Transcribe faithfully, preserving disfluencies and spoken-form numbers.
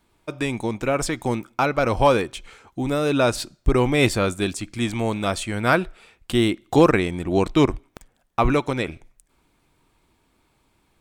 de encontrarse con Álvaro Hodeg, una de las promesas del ciclismo nacional que corre en el World Tour. Habló con él.